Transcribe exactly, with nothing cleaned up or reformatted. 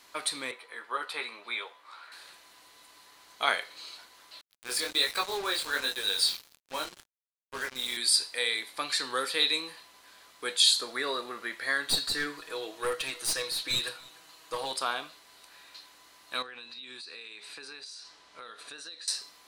How to make a rotating wheel. Alright, there's going to be a couple of ways we're going to do this. One, we're going to use a function rotating, which the wheel it will be parented to. It will rotate the same speed the whole time. And we're going to use a physics or physics